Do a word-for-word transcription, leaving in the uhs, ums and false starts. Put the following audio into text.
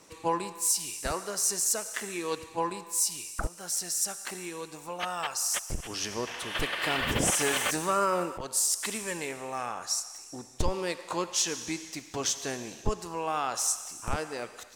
policije? Da li da se sakrije od policije? Da li da se sakrije od vlasti? U životu tekante se dva od skrivene vlasti. U tome ko će biti pošteniji. Pod vlasti. Hajde, ako